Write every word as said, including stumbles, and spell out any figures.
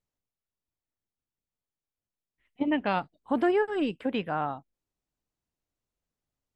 え、なんか、程よい距離が、